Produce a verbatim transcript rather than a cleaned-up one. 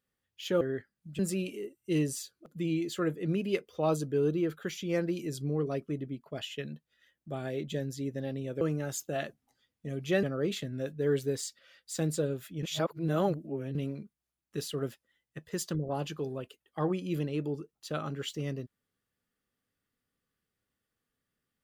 show Gen Z is the sort of immediate plausibility of Christianity is more likely to be questioned by Gen Z than any other, showing us that, you know, Gen generation, that there's this sense of, you know, no, winning this sort of epistemological, like, are we even able to understand and